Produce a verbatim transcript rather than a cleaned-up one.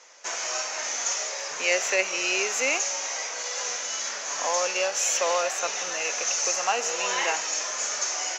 E essa é Rise. Olha só essa boneca, que coisa mais linda.